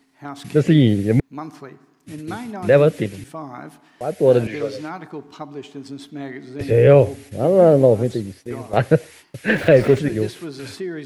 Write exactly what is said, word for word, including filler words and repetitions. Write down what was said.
da seguinte, é leva tempo. Quatro horas de jornal. É, ó, lá na noventa e seis, lá. Aí conseguiu.